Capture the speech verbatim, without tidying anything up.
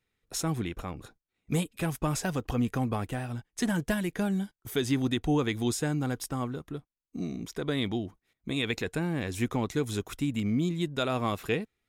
sans vous les prendre. Mais quand vous pensez à votre premier compte bancaire, tu sais, dans le temps à l'école, là, vous faisiez vos dépôts avec vos scènes dans la petite enveloppe. Là. Hum, c'était bien beau. Mais avec le temps, ce vieux compte-là vous a coûté des milliers de dollars en frais,